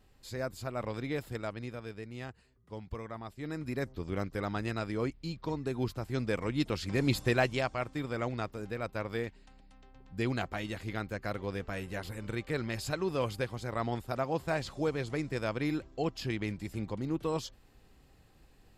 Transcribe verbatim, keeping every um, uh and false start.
SEAT Sala Rodríguez en la avenida de Denia, con programación en directo durante la mañana de hoy y con degustación de rollitos y de mistela ya a partir de la una de la tarde, de una paella gigante a cargo de Paellas Riquelme. Saludos de José Ramón Zaragoza. Es jueves veinte de abril, ocho y veinticinco minutos.